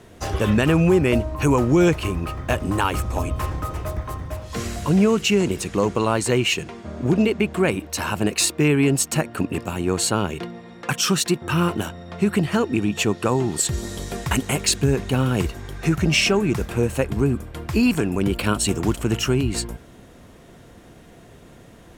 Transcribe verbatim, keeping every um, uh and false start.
the men and women who are working at knife point. On your journey to globalisation, wouldn't it be great to have an experienced tech company by your side? A trusted partner who can help you reach your goals? An expert guide who can show you the perfect route, even when you can't see the wood for the trees?